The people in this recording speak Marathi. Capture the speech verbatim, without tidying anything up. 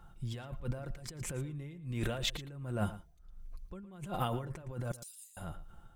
या पदार्थाच्या चवीने निराश केलं मला, पण माझा आवडता पदार्थ हा.